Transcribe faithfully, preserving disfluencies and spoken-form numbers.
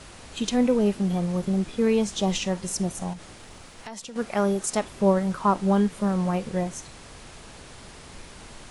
She turned away from him with an imperious gesture of dismissal. Esterbrook Elliott stepped forward and caught one firm white wrist.